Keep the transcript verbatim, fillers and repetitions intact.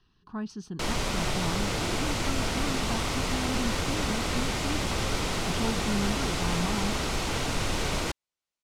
Crisis and Excellence Line is about